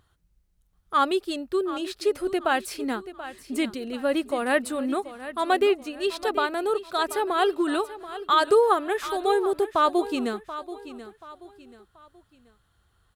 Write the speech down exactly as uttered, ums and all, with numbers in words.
আমি কিন্তু নিশ্চিত হতে পারছি না যে ডেলিভারি করার জন্য আমাদের জিনিসটা বানানোর কাঁচামালগুলো আদৌ আমরা সময়মতো পাবো কিনা।